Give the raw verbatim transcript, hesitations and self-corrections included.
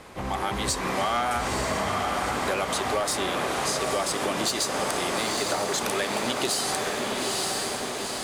Memahami semua uh, dalam situasi situasi kondisi seperti ini kita harus mulai mengikis